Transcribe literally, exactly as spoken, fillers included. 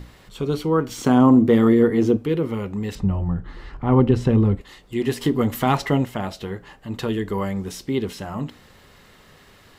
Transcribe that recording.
So this word sound barrier is a bit of a misnomer. I would just say, look, you just keep going faster and faster until you're going the speed of sound.